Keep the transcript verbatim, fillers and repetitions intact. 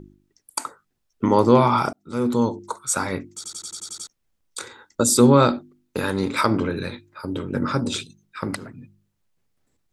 الموضوع لا يطاق ساعات، بس هو يعني الحمد لله الحمد لله محدش ليه الحمد لله.